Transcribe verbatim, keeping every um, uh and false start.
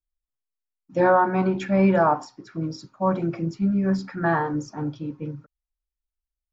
There are many trade-offs between supporting continuous commands and keeping.